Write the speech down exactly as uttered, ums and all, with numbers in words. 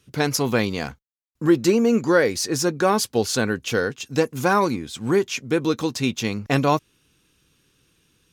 Pennsylvania. Redeeming Grace is a gospel-centered church that values rich biblical teaching and authenticity.